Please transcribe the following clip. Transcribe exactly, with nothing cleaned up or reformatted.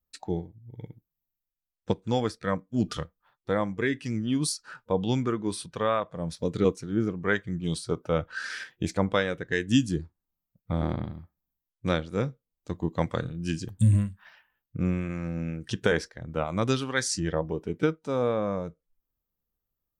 под новость прям утро. Прям breaking news по Bloomberg с утра. Прям смотрел телевизор, breaking news. Это есть компания такая Didi. А, знаешь, да? Такую компанию Didi. Угу. М-м, китайская, да. Она даже в России работает. Это